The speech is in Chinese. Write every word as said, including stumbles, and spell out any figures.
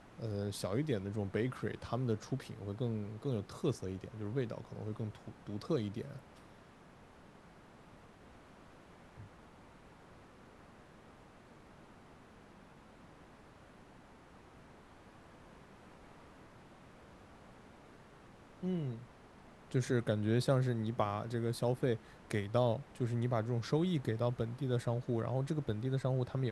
呃小一点的这种 bakery， 他们的出品会更更有特色一点，就是味道可能会更独独特一点。嗯，就是感觉像是你把这个消费给到，就是你把这种收益给到本地的商户，然后这个本地的商户他们也